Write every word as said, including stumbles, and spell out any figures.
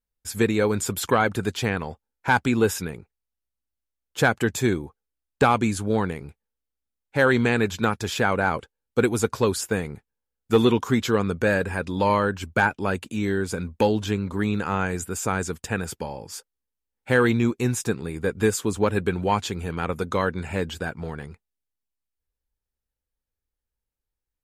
this video and subscribe to the channel. Happy listening. Chapter two. Dobby's Warning. Harry managed not to shout out, but it was a close thing. The little creature on the bed had large, bat-like ears and bulging green eyes the size of tennis balls. Harry knew instantly that this was what had been watching him out of the garden hedge that morning.